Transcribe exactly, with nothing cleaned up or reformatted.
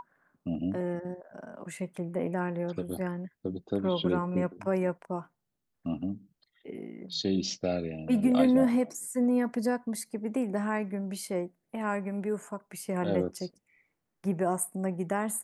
Hı hı. Ee, O şekilde ilerliyoruz Tabii. yani. Tabii tabii Program sürekli. yapa yapa. Hı hı. Ee, Şey ister Bir yani. Bir gününü ajan. hepsini yapacakmış gibi değil de her gün bir şey, her gün bir ufak bir şey Evet. halledecek gibi aslında giderse